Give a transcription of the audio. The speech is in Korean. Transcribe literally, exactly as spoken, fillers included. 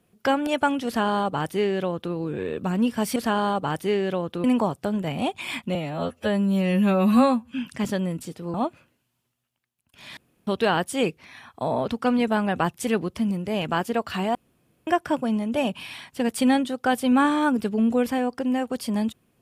독감 예방주사 맞으러도 많이 가시사 맞으러도 있는 거 어떤데? 네, 어떤 일로 가셨는지도. 저도 아직 어, 독감 예방을 맞지를 못했는데 맞으러 가야 생각하고 있는데 제가 지난주까지 막 이제 몽골 사역 끝내고 지난주